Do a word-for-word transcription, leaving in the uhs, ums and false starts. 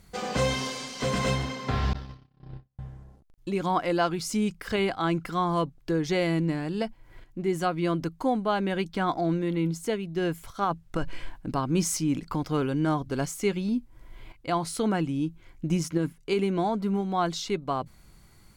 L'Iran et la Russie créent un grand hub de G N L. Des avions de combat américains ont mené une série de frappes par missiles contre le nord de la Syrie. Et en Somalie, dix-neuf éléments du mouvement Al-Shabaab